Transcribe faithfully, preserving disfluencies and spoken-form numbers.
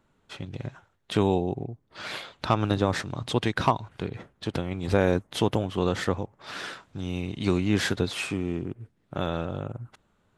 训练，就他们那叫什么？做对抗，对，就等于你在做动作的时候，你有意识的去呃